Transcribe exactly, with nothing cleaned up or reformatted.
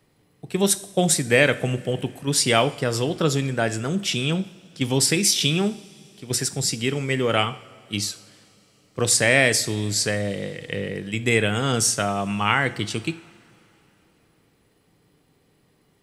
O que você considera como ponto crucial que as outras unidades não tinham, que vocês tinham, que vocês conseguiram melhorar isso? Processos, é, é, liderança, marketing, o que...